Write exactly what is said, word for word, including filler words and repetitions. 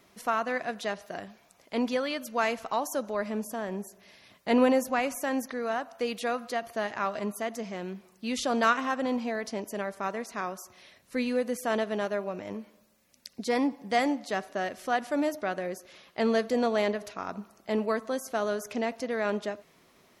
father of Jephthah. And Gilead's wife also bore him sons. And when his wife's sons grew up, they drove Jephthah out and said to him, "You shall not have an inheritance in our father's house, for you are the son of another woman." Then Jephthah fled from his brothers and lived in the land of Tob, and worthless fellows connected around Jephthah